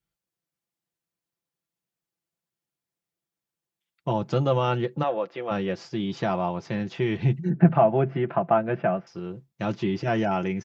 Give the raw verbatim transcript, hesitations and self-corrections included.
哦，真的吗？也那我今晚也试一下吧。我先去跑步机跑半个小时，然后举一下哑铃，